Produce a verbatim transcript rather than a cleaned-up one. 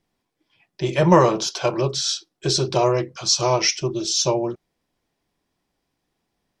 The Emerald Tablets is a direct passage to the soul.